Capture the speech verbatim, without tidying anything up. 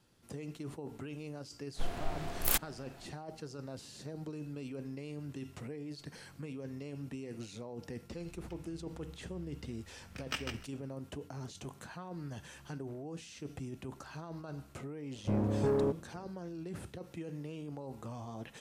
Thank you for bringing us this far as a church, as an assembly. May your name be praised. May your name be exalted. Thank you for this opportunity that you have given unto us to come and worship you, to come and praise you, to come and lift up your name, oh God.